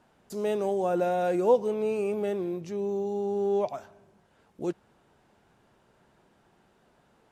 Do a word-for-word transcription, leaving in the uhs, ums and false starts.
منه ولا يغني من جوع.